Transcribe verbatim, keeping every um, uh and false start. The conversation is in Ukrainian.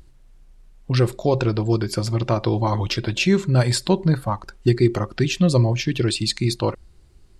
Уже вкотре доводиться звертати увагу читачів на істотний факт, який практично замовчують російські історики.